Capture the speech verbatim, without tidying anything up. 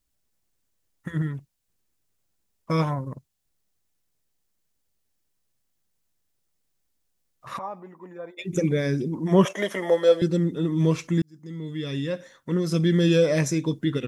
हम्म, हाँ हाँ हाँ बिल्कुल यार, यही चल रहा है मोस्टली फिल्मों में अभी तो। मोस्टली जितनी मूवी आई है उनमें सभी में ये ऐसे ही कॉपी कर